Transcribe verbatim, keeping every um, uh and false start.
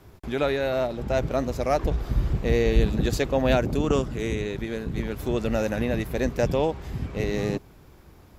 Yo lo, había, lo estaba esperando hace rato. Eh, yo sé cómo es Arturo, eh, vive, vive el fútbol de una adrenalina diferente a todo. Eh,